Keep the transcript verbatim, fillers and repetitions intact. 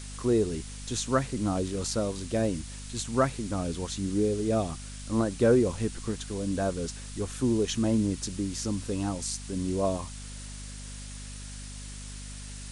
clearly. Just recognise yourselves again. Just recognise what you really are, and let go your hypocritical endeavours, your foolish mania to be something else than you are.